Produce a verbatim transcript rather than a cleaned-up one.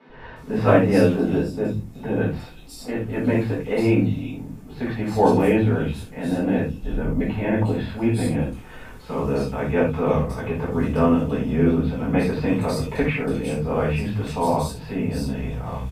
this idea that, that, that, that it's, it, it makes it A sixty-four lasers, and then it, it mechanically sweeping it so that I get to, I get to redundantly use, and I make the same type of picture as I used to saw see in the uh,